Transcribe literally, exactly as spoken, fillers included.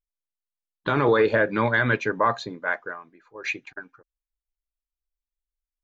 Dunaway had no amateur boxing background before she turned professional.